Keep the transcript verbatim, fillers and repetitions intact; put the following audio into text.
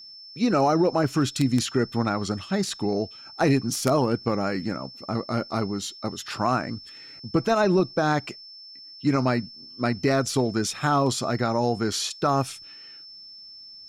you know, I wrote my first T V script when I was in high school. I didn't sell it, but I, you know, I, I, I was, I was trying. But then I look back, you know, my, my dad sold his house. I got all this stuff.